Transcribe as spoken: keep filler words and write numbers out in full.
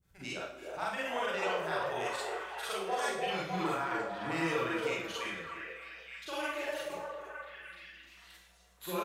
Yeah. I've been where they don't have this. So why do you and I really keep spinning? So look at that. So